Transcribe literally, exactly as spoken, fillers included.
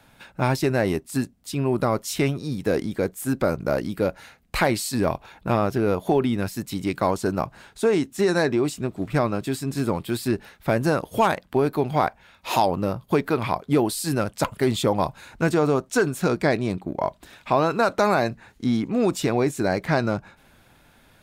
那它现在也进入到千亿的一个资本的一个态势哦，那这个获利呢是节节高升哦，所以现在流行的股票呢，就是这种，就是反正坏不会更坏，好呢会更好，有事呢涨更凶哦，那叫做政策概念股哦。好了，那当然以目前为止来看呢，